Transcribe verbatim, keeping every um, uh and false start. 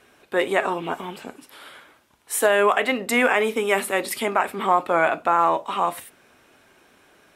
But yeah, oh, my arm hurts. So I didn't do anything yesterday. I just came back from Harper at about half